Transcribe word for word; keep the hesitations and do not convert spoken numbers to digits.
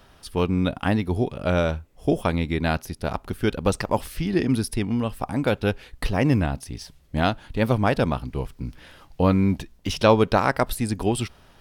Es wurden einige ho- äh, hochrangige Nazis da abgeführt, aber es gab auch viele im System immer noch verankerte kleine Nazis, ja, die einfach weitermachen durften. Und ich glaube, da gab es diese große